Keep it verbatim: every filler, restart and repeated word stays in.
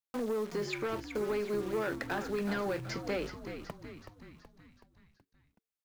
will disrupt the way we work as we know it today.